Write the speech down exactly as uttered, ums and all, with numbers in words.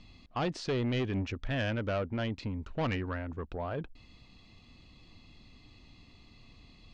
"I'd say made in Japan about nineteen twenty, Rand replied.